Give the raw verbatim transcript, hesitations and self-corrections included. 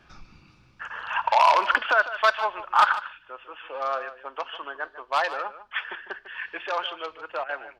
Oh, uns gibt es seit zweitausendacht, das ist äh, jetzt dann doch schon eine ganze Weile. Ist ja auch schon das dritte Album.